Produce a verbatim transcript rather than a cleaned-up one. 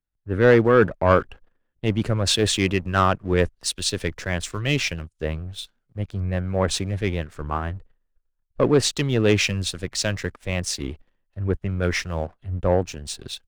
The very word art may become associated not with specific transformation of things, making them more significant for mind, but with stimulations of eccentric fancy and with emotional indulgences.